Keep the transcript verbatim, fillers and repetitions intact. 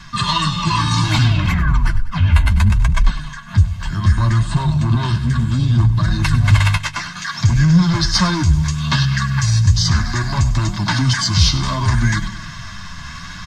Everybody fuck with us, we real, baby. When you hear this tape, say, man, my paper missed the shit out of me.